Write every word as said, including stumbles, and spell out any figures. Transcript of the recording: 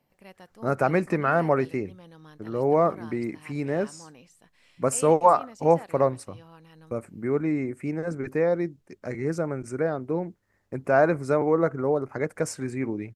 انا اتعاملت معاه مرتين، اللي هو بي في ناس، بس هو هو في فرنسا، فبيقول لي في ناس بتعرض اجهزه منزليه عندهم. انت عارف زي ما بقول لك اللي هو الحاجات كسر زيرو دي،